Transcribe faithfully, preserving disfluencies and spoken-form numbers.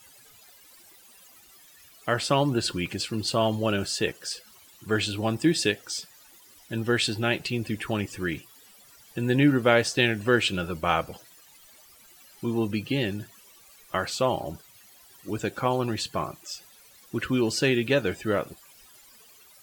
Our psalm this week is from Psalm one oh six, verses one through six, and verses nineteen through twenty-three, in the New Revised Standard Version of the Bible. We will begin our psalm with a call and response, which we will say together throughout